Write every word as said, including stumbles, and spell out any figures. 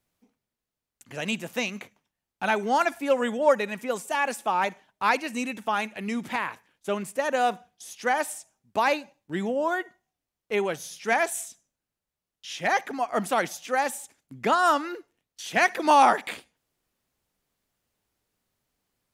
because I need to think, and I want to feel rewarded and feel satisfied. I just needed to find a new path. So instead of stress, bite, reward, it was stress, check mark. I'm sorry, stress, gum, check mark.